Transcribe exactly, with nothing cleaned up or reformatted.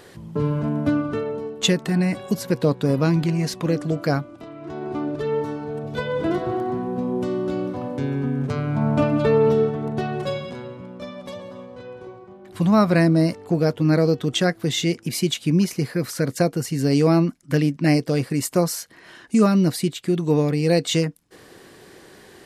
Четене от Светото Евангелие според Лука. В това време, когато народът очакваше и всички мислеха в сърцата си за Йоан, дали не е той Христос, Йоан на всички отговори и рече: